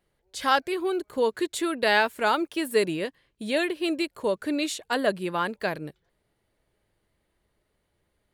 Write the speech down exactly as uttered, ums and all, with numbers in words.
چھاتہِ ہُنٛد کھوکھہٕ چھُ ڈایافرام کہِ ذٔریعہٕ یٔڑ ہٕنٛدِ کھوکھہٕ نِش الگ یِوان کرنہٕ۔